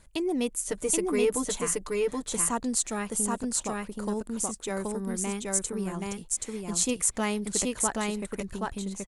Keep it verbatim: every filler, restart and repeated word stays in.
In the midst of this In agreeable chat, disagreeable chat, the sudden striking, the sudden striking recalled Missus Joe from romance to reality, to reality, and she exclaimed and with she a clutch at her crimping pins,